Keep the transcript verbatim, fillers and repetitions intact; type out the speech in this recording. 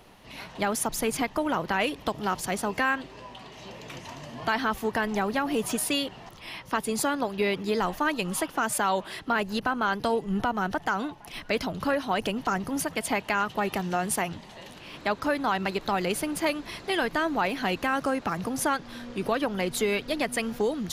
有十四尺高樓底獨立洗手間。大廈附近有休憩設施。發展商六月以樓花形式發售，賣二百萬到五百萬不等，比同區海景辦公室嘅尺價貴近兩成。有區內物業代理聲稱，呢類單位係家居辦公室，如果用嚟住，一日政府唔